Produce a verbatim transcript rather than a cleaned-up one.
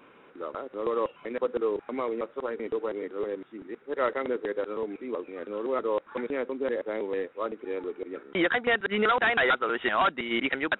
ကျွန်တော်တို့အဲ့နဲ့ပတ်သက်လို့အမှန်ဝင်ဆော့ပိုင်းနဲ့တော့ပိုင်းနဲ့တော့လည်းမရှိဘူး။ဒါကကမ်းတဲ့ဖက်တာကျွန်တော်မသိပါဘူးခင်ဗျာ။ကျွန်တော်တို့ကတော့ကွန်မရှင်ကသုံးသပ်တဲ့အတိုင်းကိုပဲသွားနေကြတယ်လို့ပြောရတယ်။ဒီရခိုင်ပြည်ဒီနေ့လောက်တိုင်းလာရဆိုလို့ရှိရင်ဟောဒီဒီမျိုးပတ်